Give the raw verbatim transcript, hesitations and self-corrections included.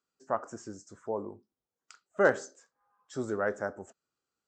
practices to follow. First, choose the right type of